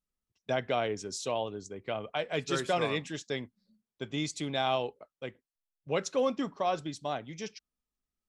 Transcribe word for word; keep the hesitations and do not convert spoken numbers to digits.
that guy is as solid as they come. I, I just found strong. it interesting that these two now, like, what's going through Crosby's mind? You just